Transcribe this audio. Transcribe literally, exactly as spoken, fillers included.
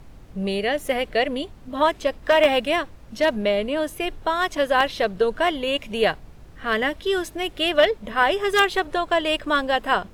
मेरा सहकर्मी बहुत चक्का रह गया जब मैंने उसे पाँच हजार शब्दों का लेख दिया, हालांकि उसने केवल ढाई हजार शब्दों का लेख मांगा था।